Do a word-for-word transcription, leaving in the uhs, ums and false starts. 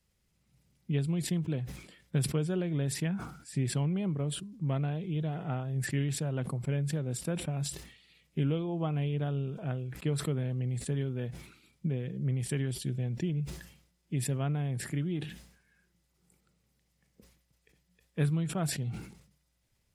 Y es muy simple. Después de la iglesia, si son miembros, van a ir a, a inscribirse a la conferencia de Steadfast y luego van a ir al, al kiosco de ministerio de, de ministerio estudiantil y se van a inscribir. Es muy fácil.